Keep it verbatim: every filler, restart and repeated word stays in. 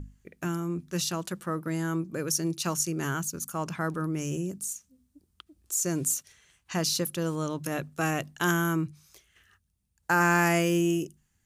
um, the shelter program. It was in Chelsea, Mass. It was called Harbor Me. It's since has shifted a little bit, but um, I